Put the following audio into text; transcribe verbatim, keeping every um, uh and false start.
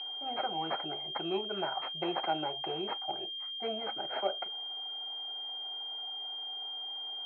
And I could voice command to move the mouse based on my gaze point, then use my foot.